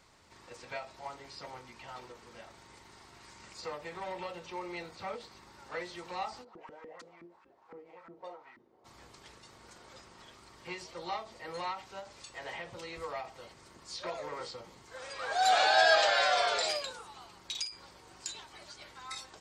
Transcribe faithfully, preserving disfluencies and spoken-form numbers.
It's about finding someone you can't live without. So if everyone would like to join me in the toast, raise your glasses. Here's to love and laughter and a happily ever after. Scott and Larissa.